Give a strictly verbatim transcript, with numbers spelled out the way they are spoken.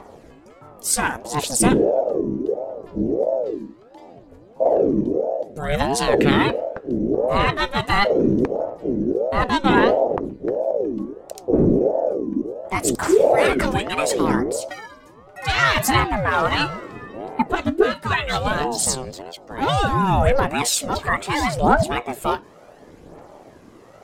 So, position set. Breathe into your current. That's crackling in his heart. Yeah, it's not pneumonia. You put the popcorn in your lungs. Oh, he might be a smoker too. His lungs might be fucked.